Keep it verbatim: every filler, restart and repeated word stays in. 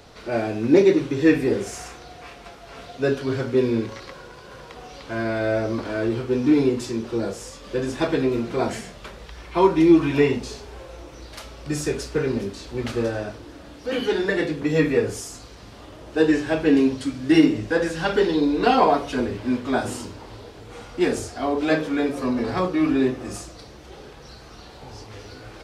uh, negative behaviors that we have been um, uh, you have been doing it in class, that is happening in class. How do you relate this experiment with the very, very negative behaviors that is happening today, that is happening now actually in class? Yes, I would like to learn from you. How do you relate this?